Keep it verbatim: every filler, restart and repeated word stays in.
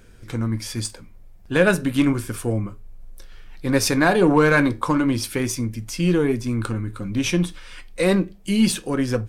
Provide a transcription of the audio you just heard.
economic system. Let us begin with the former. In a scenario where an economy is facing deteriorating economic conditions and is or is about